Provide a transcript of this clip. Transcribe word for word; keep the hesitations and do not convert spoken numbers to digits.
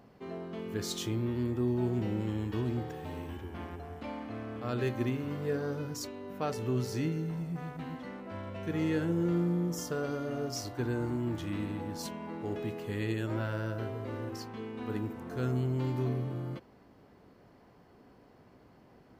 Vestindo o mundo inteiro, alegrias faz luzir, crianças grandes ou pequenas brincando.